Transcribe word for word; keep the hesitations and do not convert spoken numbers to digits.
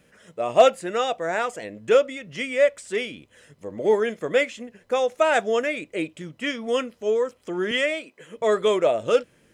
the Hudson Opera House, and W G X C. For more information, call five one eight, eight two two, one four three eight or go to Hudson.